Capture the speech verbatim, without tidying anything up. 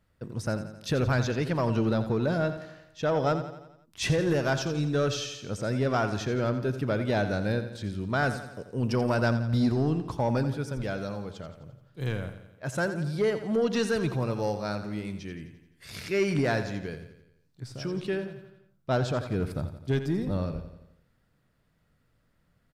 مثلا چهل و پنج دقیقه که من اونجا بودم کلا شاید واقعا چهل دقیقه‌شو این داشت مثلا یه ورزشایی به من میداد که برای گردنه چیزو من از اونجا اومدم بیرون کامل میتونستم گردنمو بچرخونم. اصلا یه معجزه میکنه واقعا روی اینجوری، خیلی عجیبه. چون که برایش وقت گرفتم. جدی؟ آره.